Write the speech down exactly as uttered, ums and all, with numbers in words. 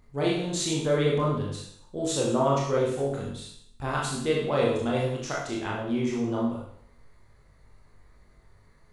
Ravens seem very abundant, also large grey falcons. Perhaps the dead whales may have attracted an unusual number.